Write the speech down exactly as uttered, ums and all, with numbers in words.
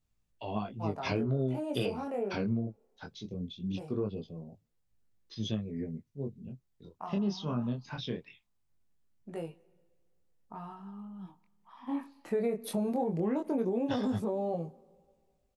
어, 와, 이게 나도 테니스 발목에, 화를, 발목 다치든지 네. 미끄러져서 부상의 위험이 크거든요. 그래서 테니스화는 아, 사셔야 돼요. 네. 아, 되게 정보를 몰랐던 게 너무 많아서.